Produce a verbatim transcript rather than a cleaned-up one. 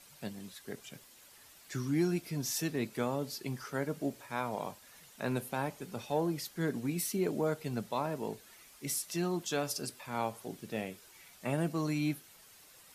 and in Scripture, to really consider God's incredible power and the fact that the Holy Spirit we see at work in the Bible is still just as powerful today. And I believe